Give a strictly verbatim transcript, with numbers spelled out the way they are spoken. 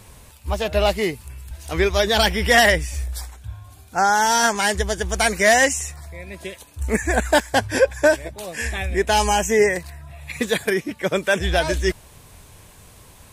Masih ada lagi. Ambil poinnya lagi, guys. Ah, main cepet-cepetan, guys. Ini, Cik. Kita masih cari konten sudah di